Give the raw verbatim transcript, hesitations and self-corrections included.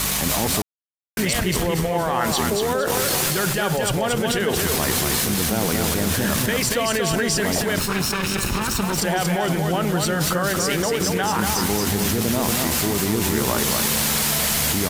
And also, these people are morons, or they're devils, one of the two. Based on his recent quip to have more than one reserve currency, no, it's not. The Lord had given up before the Israelites.